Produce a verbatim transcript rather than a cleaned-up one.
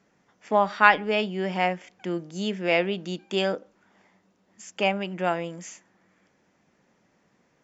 for hardware you have to give very detailed schematic drawings